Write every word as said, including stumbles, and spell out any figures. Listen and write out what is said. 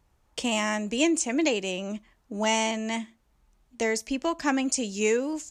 can be intimidating when there's people coming to you